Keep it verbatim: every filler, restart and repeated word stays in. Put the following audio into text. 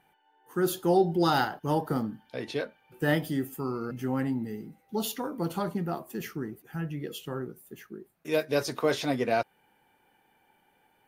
Chris Goldblatt, welcome. Hey, Chip. Thank you for joining me. Let's start by talking about Fish Reef. How did you get started with Fish Reef? Yeah, that's a question I get asked